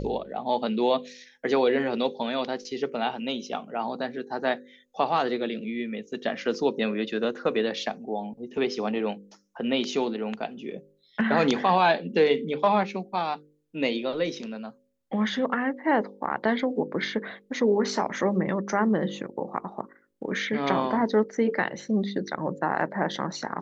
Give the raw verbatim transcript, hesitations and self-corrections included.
作，然后很多，而且我认识很多朋友，他其实本来很内向，然后但是他在画画的这个领域，每次展示的作品，我就觉得特别的闪光，我就特别喜欢这种很内秀的这种感觉。然后你画画，对你画画是画哪一个类型的呢？我是用 iPad 画，但是我不是，就是我小时候没有专门学过画画，我是长大就自己感兴趣，然后在 iPad 上瞎